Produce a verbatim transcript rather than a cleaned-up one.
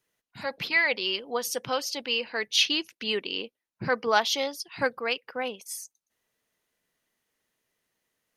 Her purity was supposed to be her chief beauty, her blushes her great grace.